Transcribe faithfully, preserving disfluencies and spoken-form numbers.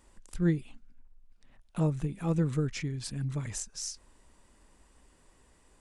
Three, of the other virtues and vices.